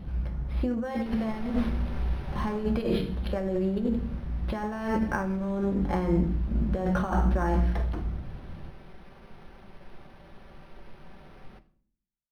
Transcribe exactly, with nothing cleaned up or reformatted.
Cuba Defence Heritage Gallery, Jalan Aruan and Draycott Drive.